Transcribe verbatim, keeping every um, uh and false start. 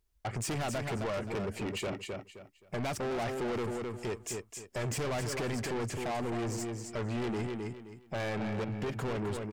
I can see how that could work in the future. And that's all I thought of it until I was getting towards the final years of uni, and Bitcoin was